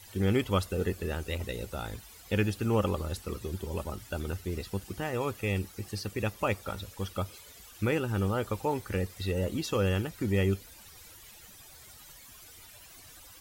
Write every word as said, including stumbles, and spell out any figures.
me nyt vasta yritetään tehdä jotain. Erityisesti nuorella naistella tuntuu olevan tämmöinen fiilis, mutta kun tämä ei oikein itse asiassa pidä paikkaansa, koska meillähän on aika konkreettisia ja isoja ja näkyviä juttuja.